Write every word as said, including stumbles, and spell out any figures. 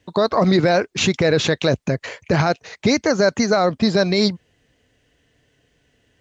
amivel sikeresek lettek. Tehát kétezer-tizenhárom-tizennégy